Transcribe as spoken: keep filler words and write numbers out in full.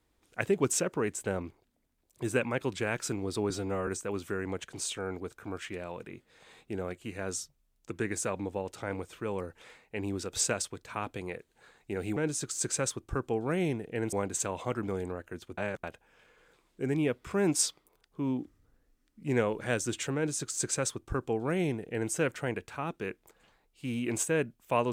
I think what separates them is that Michael Jackson was always an artist that was very much concerned with commerciality. You know, like he has the biggest album of all time with Thriller, and he was obsessed with topping it. You know, he had success with Purple Rain and wanted to sell one hundred million records with that. And then you have Prince, who, you know, has this tremendous success with Purple Rain, and instead of trying to top it, he instead follows